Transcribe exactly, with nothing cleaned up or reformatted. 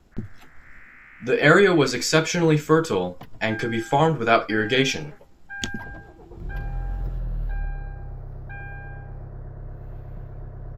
The area was exceptionally fertile and could be farmed without irrigation.